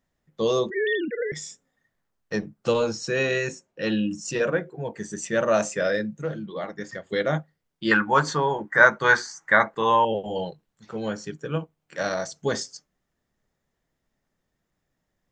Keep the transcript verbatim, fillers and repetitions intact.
todo. Pues. Entonces, el cierre como que se cierra hacia adentro en lugar de hacia afuera y el bolso queda todo, es, queda todo, ¿cómo decírtelo? Queda expuesto.